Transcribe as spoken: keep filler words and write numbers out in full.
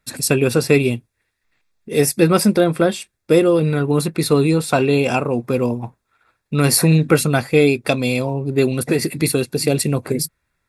que salió esa serie. Es, es más centrada en Flash, pero en algunos episodios sale Arrow, pero no es un personaje cameo de un espe- episodio especial, sino que es